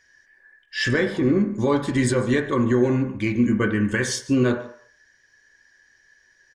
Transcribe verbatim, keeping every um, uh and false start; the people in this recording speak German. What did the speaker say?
Schwächen wollte die Sowjetunion gegenüber dem Westen